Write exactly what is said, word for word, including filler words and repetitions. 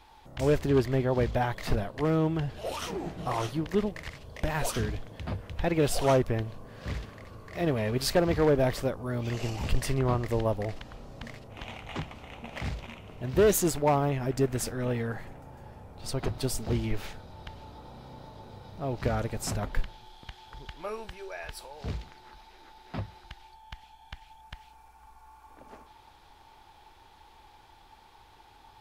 All we have to do is make our way back to that room. Oh, you little bastard. Had to get a swipe in. Anyway, we just gotta make our way back to that room and we can continue on with the level. And this is why I did this earlier. Just so I could just leave. Oh god, I got stuck. Move, you asshole.